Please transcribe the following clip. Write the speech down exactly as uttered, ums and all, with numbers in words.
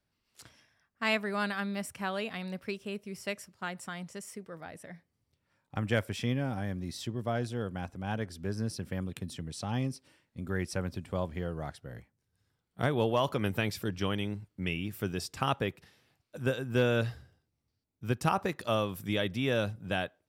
Hi, everyone. I'm Miss Kelly. I'm the Pre-K through six Applied Sciences Supervisor. I'm Jeff Fashina. I am the Supervisor of Mathematics, Business, and Family Consumer Science in grades seven through twelve here at Roxbury. All right. Well, welcome, and thanks for joining me for this topic. The the the topic of the idea that